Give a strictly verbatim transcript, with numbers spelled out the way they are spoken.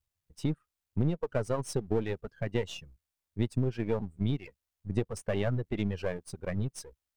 Мотив мне показался более подходящим, ведь мы живем в мире, где постоянно перемежаются границы,